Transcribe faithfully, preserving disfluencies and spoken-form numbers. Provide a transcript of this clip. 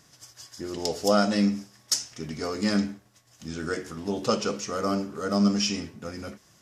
Give it a little flattening. Good to go again. These are great for little touch-ups right on right on the machine. Don't even have